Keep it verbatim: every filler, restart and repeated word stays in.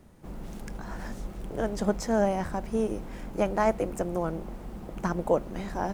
เงินชดเชยอะค่ะพี่ยังได้เต็มจำนวนตามกฎไหมคะ